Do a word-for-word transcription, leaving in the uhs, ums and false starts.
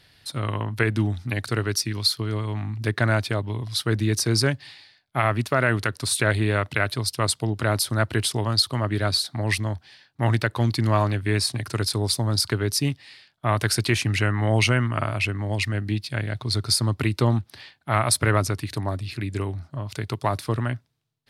vedú niektoré veci vo svojom dekanáte alebo vo svojej diecéze a vytvárajú takto vzťahy a priateľstva a spoluprácu naprieč Slovenskom, aby raz možno mohli tak kontinuálne viesť niektoré celoslovenské veci. A tak sa teším, že môžem a že môžeme byť aj ako zet ká es em pri tom a, a sprevádzať týchto mladých lídrov v tejto platforme.